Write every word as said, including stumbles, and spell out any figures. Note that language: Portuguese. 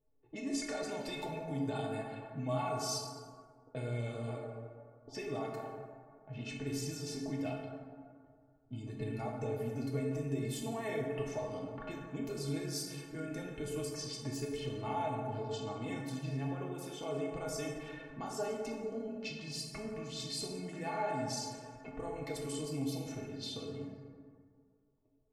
E nesse caso não tem como cuidar, né? Mas, uh, sei lá, cara, a gente precisa ser cuidado. E em determinado da vida tu vai entender. Isso não é eu que estou falando, porque muitas vezes eu entendo pessoas que se decepcionaram com relacionamentos e dizem, agora eu vou ser sozinho para sempre. Mas aí tem um monte de estudos, e são milhares, que provam que as pessoas não são felizes sozinhas.